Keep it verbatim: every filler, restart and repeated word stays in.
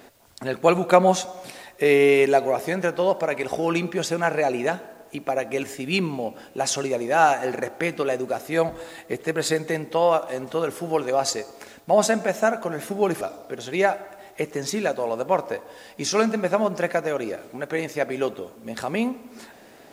en el cual buscamos eh, la colaboración entre todos para que el juego limpio sea una realidad y para que el civismo, la solidaridad, el respeto, la educación esté presente en todo, en todo el fútbol de base. Vamos a empezar con el fútbol, pero sería extensible a todos los deportes. Y solamente empezamos en tres categorías, una experiencia piloto, Benjamín,